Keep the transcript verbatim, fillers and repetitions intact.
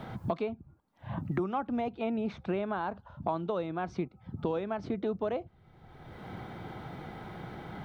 okay do not make any stray mark on the OMR sheet तो OMR sheet ऊपर